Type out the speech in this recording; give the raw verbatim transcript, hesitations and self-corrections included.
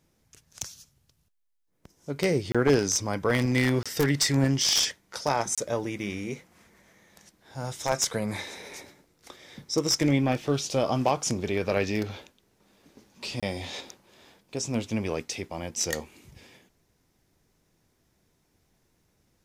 Okay, here it is, my brand new thirty-two inch class L E D uh, flat screen. So this is going to be my first uh, unboxing video that I do. Okay, I'm guessing there's going to be like tape on it, so